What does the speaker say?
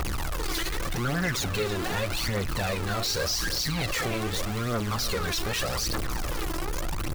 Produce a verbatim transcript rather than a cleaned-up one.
In order to get an accurate diagnosis, see a trained neuromuscular specialist.